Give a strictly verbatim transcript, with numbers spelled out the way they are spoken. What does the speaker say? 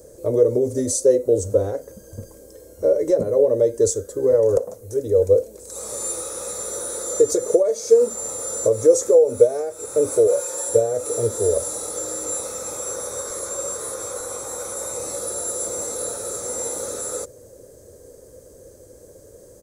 I'm going to move these staples back. Uh, again, I don't want to make this a two-hour video, but it's a question of just going back and forth, back and forth.